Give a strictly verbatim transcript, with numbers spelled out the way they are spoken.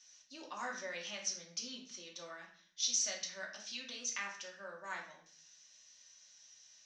"You are very handsome indeed, Theodora," she said to her a few days after her arrival.